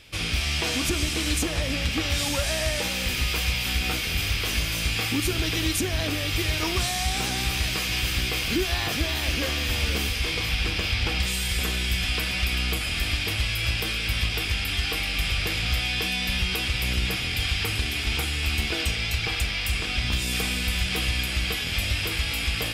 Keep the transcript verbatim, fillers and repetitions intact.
We'll tell me, can you take it away? We'll tell me, can you take it away? Hey, hey, hey.